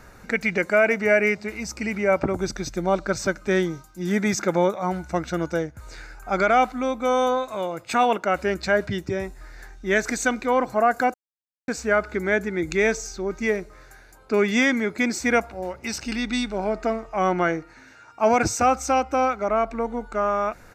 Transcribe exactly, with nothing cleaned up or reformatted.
कटी डकारी भी आ रही है, तो इसके लिए भी आप लोग इसको इस्तेमाल कर सकते हैं। ये भी इसका बहुत अहम फंक्शन होता है। अगर आप लोग चावल खाते हैं, चाय पीते हैं या इस किस्म के और खुराक से आपके मैदे में गैस होती है, तो ये म्यूकिन सिरप इसके लिए भी बहुत आम है। और साथ साथ अगर आप लोगों का